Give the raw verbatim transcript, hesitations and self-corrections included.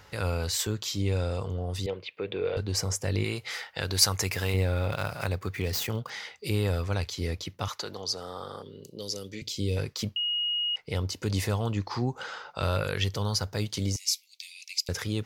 heu, ceux qui, heu, ont envie un petit peu de de s'installer, heu, de s'intégrer, heu, à à la population et heu, voilà qui, heu, qui partent dans un, mmh, dans un but qui, heu, qui est un petit peu différent du coup, heu, j'ai tendance à pas utiliser ce mot de d'expatriés